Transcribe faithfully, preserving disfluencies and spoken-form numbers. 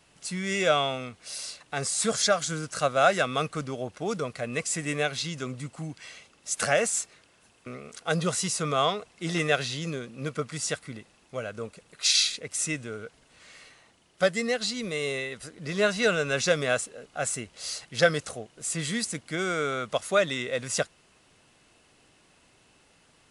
Tu es en, en surcharge de travail, en manque de repos, donc en excès d'énergie, donc du coup stress, endurcissement, et l'énergie ne, ne peut plus circuler. Voilà, donc excès de... Pas d'énergie, mais l'énergie on n'en a jamais assez, jamais trop. C'est juste que parfois elle, est, elle circule.